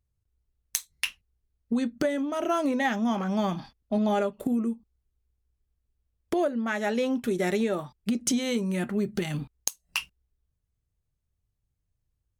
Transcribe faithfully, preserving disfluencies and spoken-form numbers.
Wi pem ma rangine angom angom ongolo kulu. Pol mac aling twic aryo gitye i nget wi pem.